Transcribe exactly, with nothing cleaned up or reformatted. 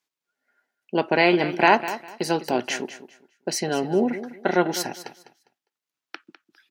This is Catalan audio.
L'aparell emprat és el totxo, essent el mur arrebossat.